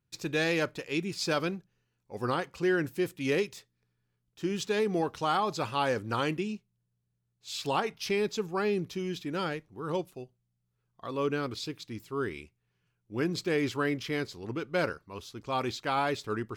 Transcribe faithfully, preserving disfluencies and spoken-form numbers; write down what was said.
Today up to eighty-seven, overnight clear and fifty-eight. Tuesday, more clouds, a high of ninety. Slight chance of rain Tuesday night. We're hopeful. Our low down to sixty-three. Wednesday's rain chance a little bit better. Mostly cloudy skies, thirty percent.